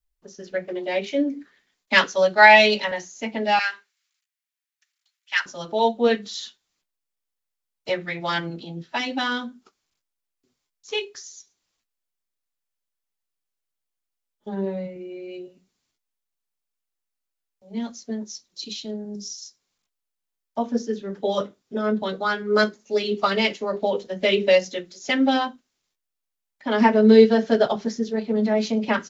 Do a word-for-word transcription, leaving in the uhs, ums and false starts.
officer's recommendation. Councillor Gray and a seconder, Councillor Borgwood. Everyone in favour? Six. So, announcements, petitions, officers report nine point one, monthly financial report to the thirty-first of December. Can I have a mover for the officers' recommendation? Councillor